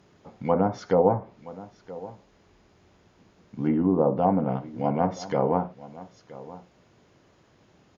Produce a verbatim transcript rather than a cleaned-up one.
Wanaskawa, Wanaskawa. Liula Damana, Wanaskawa, Wanaskawa.